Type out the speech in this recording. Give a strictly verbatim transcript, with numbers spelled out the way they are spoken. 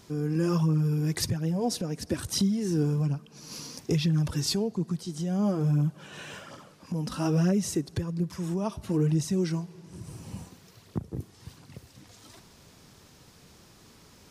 euh, leur euh, expérience, leur expertise, euh, voilà. Et j'ai l'impression qu'au quotidien, euh, mon travail, c'est de perdre le pouvoir pour le laisser aux gens.